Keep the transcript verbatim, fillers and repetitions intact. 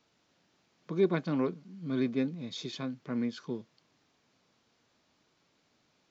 Bukit Panjang Road Meridian and Xishan Primary School